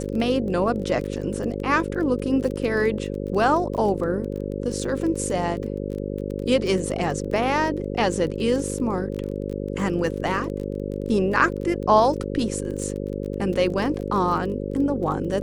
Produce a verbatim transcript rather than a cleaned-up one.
made no objections, and after looking the carriage well over, the servant said, "It is as bad as it is smart." And with that, he knocked it all to pieces, and they went on in the one that